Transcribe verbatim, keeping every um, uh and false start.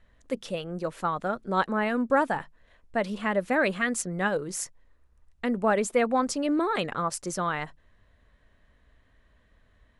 "The king, your father, like my own brother, but he had a very handsome nose." "And what is there wanting in mine?" asked Desire.